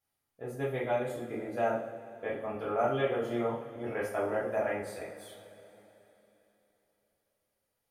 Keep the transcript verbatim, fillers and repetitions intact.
És de vegades utilitzat per controlar l'erosió i restaurar terrenys secs.